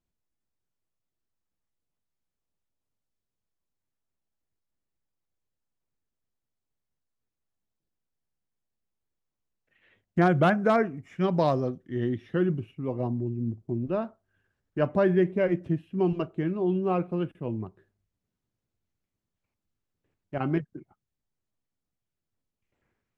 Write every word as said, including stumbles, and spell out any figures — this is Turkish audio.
Yani ben daha şuna bağlı, e, şöyle bir slogan buldum bu konuda. Yapay zekayı teslim almak yerine onunla arkadaş olmak. Yani